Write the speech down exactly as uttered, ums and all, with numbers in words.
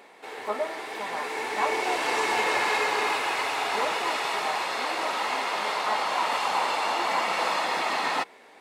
この列車は大東駅です。